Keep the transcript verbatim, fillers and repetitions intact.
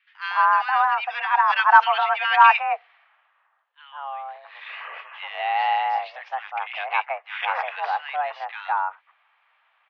A takhle se dívá, hrám, hrám pořád diváky. Ahoj. Jež, tak nějaký, nějaký, nějaký zlatý dneska.